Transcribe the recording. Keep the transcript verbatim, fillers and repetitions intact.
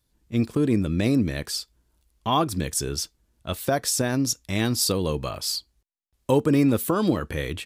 including the main mix, aux mixes, effects sends, and solo bus. Opening the firmware page,